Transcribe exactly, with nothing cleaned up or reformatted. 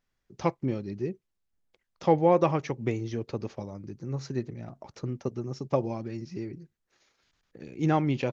tatmıyor dedi. Tavuğa daha çok benziyor tadı falan dedi. Nasıl dedim ya? Atın tadı nasıl tavuğa benzeyebilir? Ee, inanmayacak.